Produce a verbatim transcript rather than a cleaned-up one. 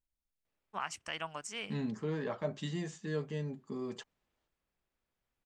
좀 아쉽다 이런 거지? 음, 그 약간 비즈니스적인 그